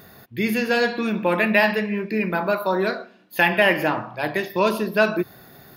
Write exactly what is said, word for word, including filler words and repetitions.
These are the two important names that you need to remember for your center exam. That is, first is the